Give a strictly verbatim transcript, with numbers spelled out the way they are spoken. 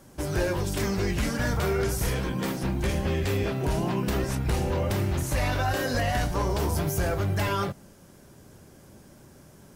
Levels to the universe. Seven is infinity and one is more. Seven levels from seven down.